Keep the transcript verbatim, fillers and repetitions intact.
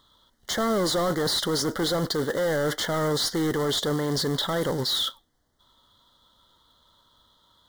Charles August was the presumptive heir of Charles Theodore's domains and titles.